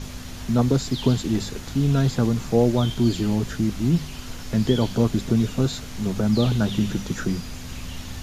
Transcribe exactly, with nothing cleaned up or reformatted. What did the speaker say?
Number sequence is three nine seven four one two zero three B and date of birth is twenty-first November nineteen fifty-three.